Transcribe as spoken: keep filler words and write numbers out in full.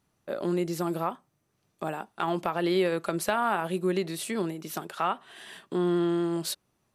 euh, on est des ingrats. Voilà, à en parler euh, comme ça, à rigoler dessus, on est des ingrats. On